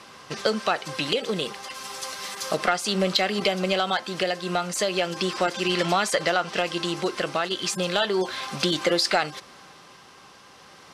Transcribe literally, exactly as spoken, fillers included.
empat bilion unit. Operasi mencari dan menyelamat tiga lagi mangsa yang dikhawatiri lemas dalam tragedi bot terbalik Isnin lalu diteruskan.